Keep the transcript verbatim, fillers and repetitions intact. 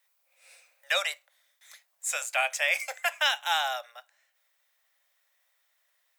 Noted, says Dante. um,